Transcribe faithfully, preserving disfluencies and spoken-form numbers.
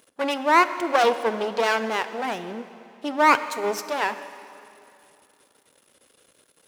When he walked away from me down that lane, he walked to his death.